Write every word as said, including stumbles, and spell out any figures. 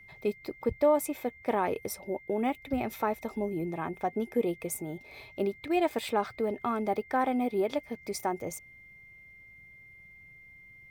Die kwotasie verkry is honderdtweeënvyftig miljoen rand, wat nie korrek is nie. En die tweede verslag toon aan dat die kar in 'n redelike toestand is